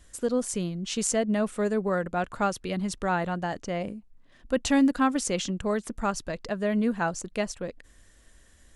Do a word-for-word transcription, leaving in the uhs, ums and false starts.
this little scene, she said no further word about Crosby and his bride on that day, but turned the conversation towards the prospect of their new house at Guestwick.